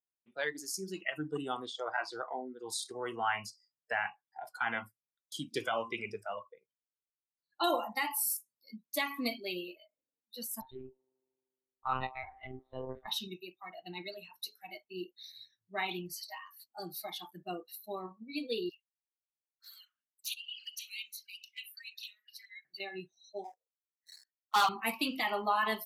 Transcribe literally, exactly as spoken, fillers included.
player, because it seems like everybody on the show has their own little storylines that have kind of keep developing and developing. Oh, that's definitely just such an honor and so refreshing to be a part of. And I really have to credit the writing staff of Fresh Off the Boat for really taking the time to make every character very whole. Um, I think that a lot of